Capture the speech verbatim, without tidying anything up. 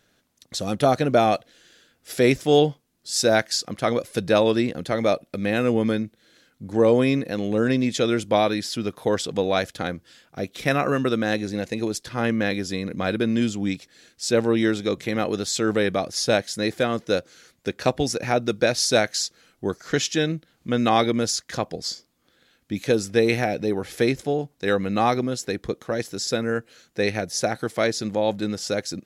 So I'm talking about faithful sex. I'm talking about fidelity. I'm talking about a man and a woman growing and learning each other's bodies through the course of a lifetime. I cannot remember the magazine. I think it was Time magazine. It might have been Newsweek several years ago, came out with a survey about sex, and they found that the, the couples that had the best sex were Christian monogamous couples, because they had they were faithful, they were monogamous, they put Christ at the center, they had sacrifice involved in the sex, and